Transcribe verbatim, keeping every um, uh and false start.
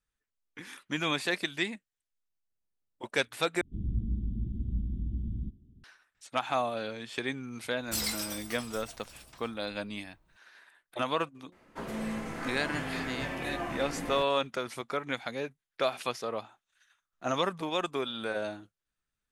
ميدو مشاكل دي، وكانت فاكر صراحة شيرين فعلا جامدة يا اسطى في كل أغانيها. أنا برضو جرحي يا اسطى، أنت بتفكرني بحاجات تحفة صراحة. أنا برضو برضو